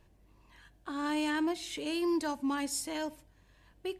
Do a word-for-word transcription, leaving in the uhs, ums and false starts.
I am ashamed of myself